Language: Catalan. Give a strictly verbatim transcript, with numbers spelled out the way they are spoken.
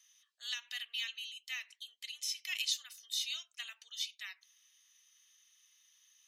La permeabilitat intrínseca és una funció de la porositat.